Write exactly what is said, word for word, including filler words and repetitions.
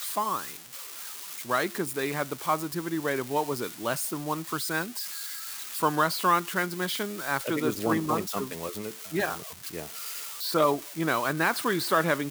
fine, right? Because they had the positivity rate of, what was it, less than one percent from restaurant transmission after the three months. Something, of, wasn't it? Yeah. Yeah. So, you know, and that's where you start having